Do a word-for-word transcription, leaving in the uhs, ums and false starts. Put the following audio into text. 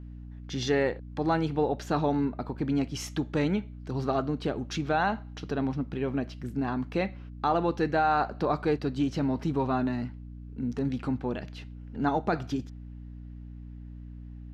Čiže podľa nich bol obsahom ako keby nejaký stupeň toho zvládnutia učiva, čo teda možno prirovnať k známke, alebo teda to, ako je to dieťa motivované ten výkon podať. Naopak dieťa